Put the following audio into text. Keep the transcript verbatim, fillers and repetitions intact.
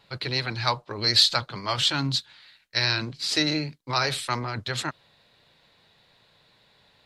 It can even help release stuck emotions and see life from a different